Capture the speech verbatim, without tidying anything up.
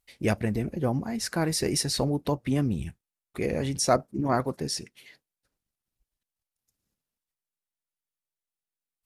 e aprender melhor. Mas, cara, isso, isso é só uma utopia minha. Porque a gente sabe que não vai acontecer.